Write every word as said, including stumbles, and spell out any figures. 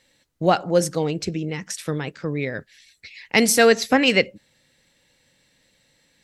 what was going to be next for my career. And so it's funny that